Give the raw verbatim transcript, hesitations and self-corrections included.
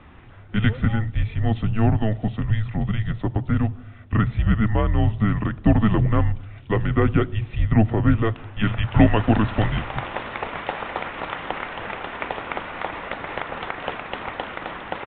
El excelentísimo señor don José Luis Rodríguez Zapatero recibe de manos del rector de la UNAM la medalla Isidro Fabela y el diploma correspondiente.